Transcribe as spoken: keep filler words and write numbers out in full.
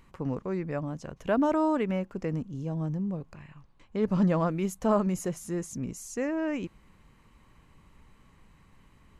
작품으로 유명하죠. 드라마로 리메이크되는 이 영화는 뭘까요? 일 번 영화 미스터 미세스 스미스,